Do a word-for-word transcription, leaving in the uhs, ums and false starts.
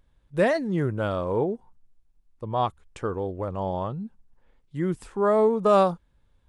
Then, you know," the Mock Turtle went on, "you throw the